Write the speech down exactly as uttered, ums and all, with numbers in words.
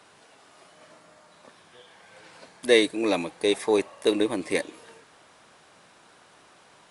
Đây cũng là một cây phôi tương đối hoàn thiện.